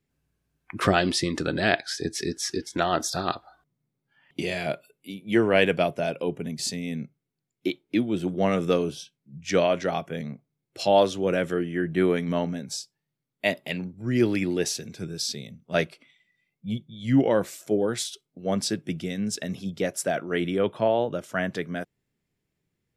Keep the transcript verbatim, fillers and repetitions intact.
crime scene to the next. It's it's it's nonstop. Yeah, you're right about that opening scene. It, it was one of those jaw-dropping, pause whatever you're doing moments and, and really listen to this scene. Like, you, you are forced once it begins and he gets that radio call, that frantic message.